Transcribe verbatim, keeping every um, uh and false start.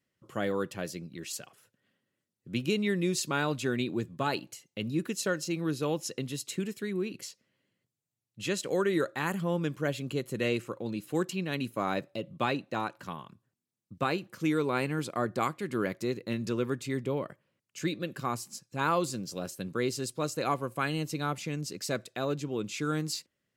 prioritizing yourself. Begin your new smile journey with Byte, and you could start seeing results in just two to three weeks. Just order your at-home impression kit today for only fourteen ninety-five at byte dot com. Byte clear aligners are doctor-directed and delivered to your door. Treatment costs thousands less than braces, plus they offer financing options, accept eligible insurance.